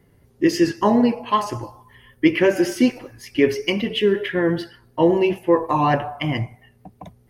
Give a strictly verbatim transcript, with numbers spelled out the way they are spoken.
This is only possible because the sequence gives integer terms only for odd n.